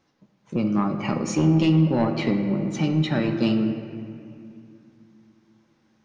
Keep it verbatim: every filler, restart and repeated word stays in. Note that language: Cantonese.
原來頭先經過屯門青翠徑